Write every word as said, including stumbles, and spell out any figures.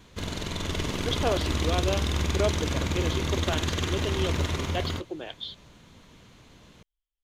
No estava situada prop de carreteres importants i no tenia oportunitats de comerç.